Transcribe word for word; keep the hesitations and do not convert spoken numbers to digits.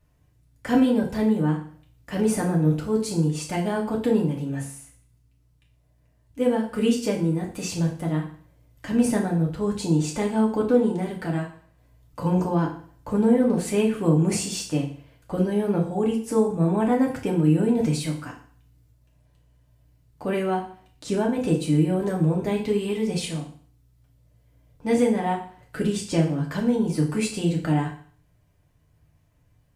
神の民は神様の統治に従うことになります。ではクリスチャンになってしまったら、神様の統治に従うことになるから、今後はこの世の政府を無視して、この世の法律を守らなくてもよいのでしょうか。これは極めて重要な問題と言えるでしょう。なぜならクリスチャンは神に属しているから。